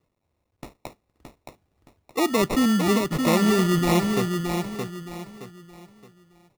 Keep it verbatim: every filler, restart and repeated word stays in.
Ụbọchị mbụ nke ọnwa iri na afọ